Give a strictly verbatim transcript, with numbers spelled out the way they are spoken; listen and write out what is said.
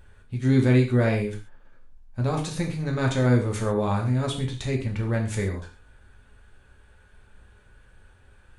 He grew very grave, and after thinking the matter over for a while, he asked me to take him to Renfield.